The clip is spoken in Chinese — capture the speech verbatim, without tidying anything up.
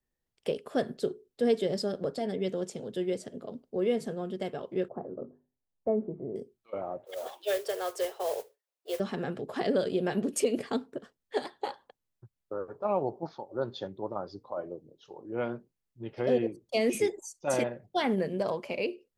给困住，就会觉得说我赚的越多钱我就越成功，我越成功就代表我越快乐。但其实对啊对啊，很多人赚到最后也都还蛮不快乐，也蛮不健康的。对，当然我不否认钱多当然是快乐没错，因为你可以钱是钱万能的 OK。